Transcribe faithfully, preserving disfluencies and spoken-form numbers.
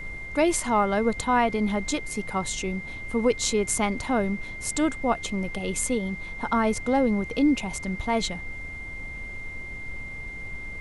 Grace Harlow, attired in her gypsy costume, for which she had sent home, stood watching the gay scene, her eyes glowing with interest and pleasure.